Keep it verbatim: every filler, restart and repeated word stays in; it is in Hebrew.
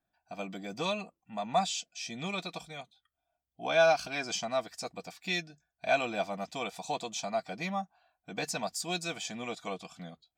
אבל בגדול ממש שינו לו את התוכניות. הוא היה אחרי איזה שנה וקצת בתפקיד, היה לו להבנתו לפחות עוד שנה קדימה, ובעצם עצרו את זה ושינו לו את כל התוכניות.